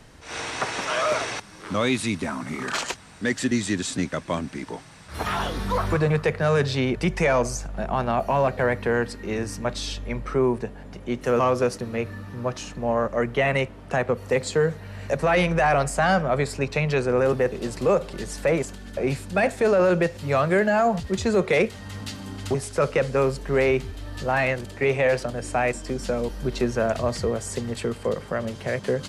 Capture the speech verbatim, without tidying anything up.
Noisy down here. Makes it easy to sneak up on people. With the new technology, details on our, all our characters is much improved. It allows us to make much more organic type of texture. Applying that on Sam obviously changes a little bit his look, his face. He might feel a little bit younger now, which is okay. We still kept those gray lines, gray hairs on the sides too, so which is uh, also a signature for, for our main character.